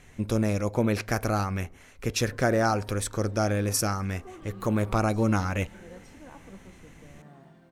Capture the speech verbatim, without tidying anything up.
nero come il catrame, che cercare altro e scordare l'esame è come paragonare